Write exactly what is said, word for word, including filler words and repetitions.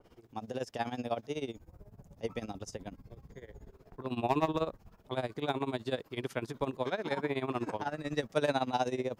మధ్యలో స్కామ్ అయింది కాబట్టి అయిపోయింది అట్లా సెకండ్. ఓకే, ఇప్పుడు మోనల్లో అలా అఖిల్ అన్న మధ్య ఏంటి ఫ్రెండ్షిప్ అనుకోవాలా లేదా ఏమని అనుకోవాలి? అది నేను చెప్పలేను అన్న, అది